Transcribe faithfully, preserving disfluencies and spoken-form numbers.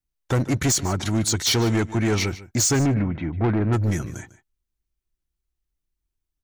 Там и присматриваются к человеку реже, и сами люди более надменны.